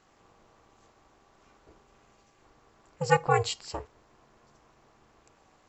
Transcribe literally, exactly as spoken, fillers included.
закончится